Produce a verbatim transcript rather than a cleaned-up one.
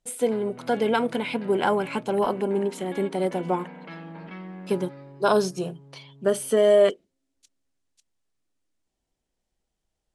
الشخص المقتدر لأ، ممكن أحبه الأول حتى لو هو أكبر مني بسنتين، تلاتة، أربعة كده، ده قصدي يعني. بس